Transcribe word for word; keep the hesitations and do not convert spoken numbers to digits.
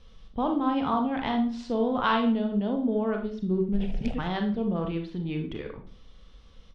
Upon my honor and soul, I know no more of his movements, plans, or motives than you do."